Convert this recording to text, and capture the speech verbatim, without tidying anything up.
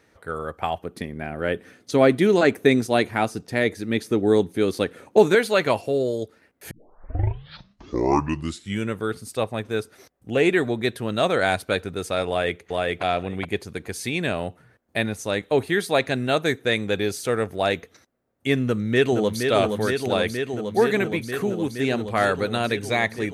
or a Palpatine now, right? So I do like things like House of Tag because it makes the world feel like, oh, there's like a whole part of this universe and stuff like this. Later, we'll get to another aspect of this I like, like uh, when we get to the casino, and it's like, oh, here's like another thing that is sort of like in the middle the of middle stuff, of where middle it's like, middle we're going to be cool with the Empire, but not exactly